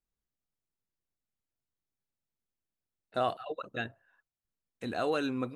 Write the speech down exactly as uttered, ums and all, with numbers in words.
اه اول يعني الاول المجموع